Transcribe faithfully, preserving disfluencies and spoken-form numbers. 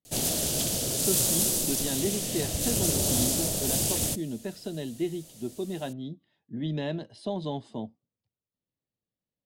Sophie devient l'héritière présomptive de la fortune personnelle d'Éric de Poméranie, lui-même sans enfant.